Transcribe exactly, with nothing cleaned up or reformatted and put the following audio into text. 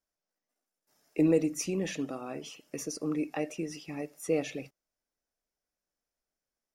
Im medizinischen Bereich ist es um die I T-Sicherheit sehr schlecht.